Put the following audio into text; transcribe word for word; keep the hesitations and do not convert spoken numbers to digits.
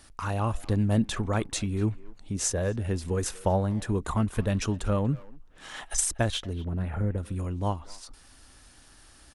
"I often meant to write to you," he said, his voice falling to a confidential tone, "especially when I heard of your loss."